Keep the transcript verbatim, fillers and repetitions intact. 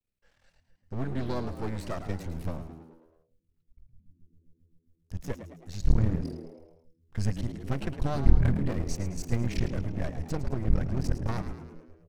It wouldn't be long before you stopped answering the phone. That's it. It's just the way it is. Because I keep, if I kept calling you every day, saying the same shit every day, at some point you'd be like, listen, Bobby,